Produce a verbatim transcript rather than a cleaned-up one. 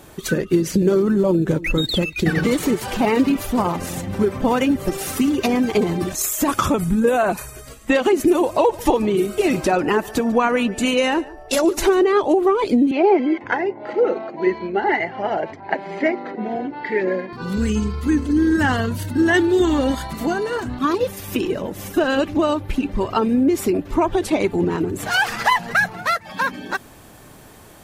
is no longer protected. This is Candy Floss reporting for C N N. Sacre bleu! There is no hope for me. You don't have to worry, dear. It'll turn out all right in the end. I cook with my heart, avec mon cœur. Oui, with love, l'amour, voilà. I feel third world people are missing proper table manners.